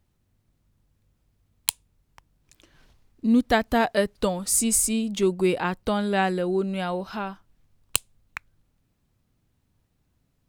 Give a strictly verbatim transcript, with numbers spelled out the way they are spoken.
Nutata etɔ̃ sisi dzogoe atɔ̃lia le wo nɔewo xa.